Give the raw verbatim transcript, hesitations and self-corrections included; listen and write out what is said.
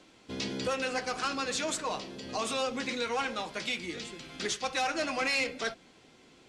ته نزاکت خان باندې شي اوس کوه او زه میټینګ له روان یم نو وخته کېږي که شپه تیاره ده نو مڼې